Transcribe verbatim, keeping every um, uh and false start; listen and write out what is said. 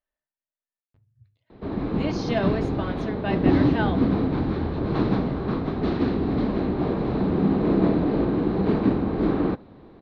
This show is sponsored by BetterHelp.